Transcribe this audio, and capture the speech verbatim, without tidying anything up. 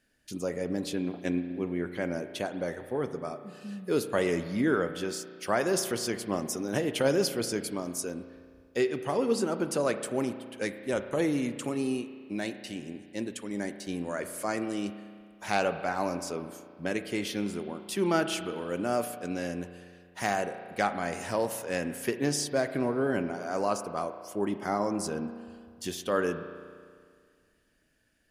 Like I mentioned, and when we were kind of chatting back and forth about, mm-hmm. it was probably a year of just try this for six months, and then hey, try this for six months, and it, it probably wasn't up until like twenty, like yeah, probably twenty nineteen into twenty nineteen where I finally had a balance of medications that weren't too much but were enough, and then had got my health and fitness back in order, and I lost about forty pounds and just started